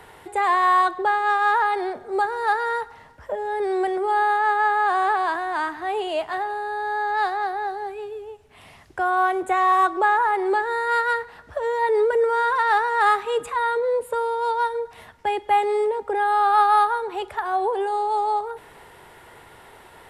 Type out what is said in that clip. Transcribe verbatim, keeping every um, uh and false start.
จากบ้านมาเพื่อนมันว่าให้อายก่อนจากบ้านมาเพื่อนมันว่าให้ช้ำสวงไปเป็นนักร้องให้เขารู้